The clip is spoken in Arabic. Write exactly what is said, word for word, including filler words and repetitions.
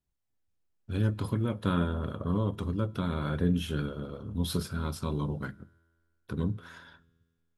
هي بتاخد لها بتاع اه بتاخد لها بتاع رينج آه، نص ساعة، ساعة إلا ربع كده. تمام.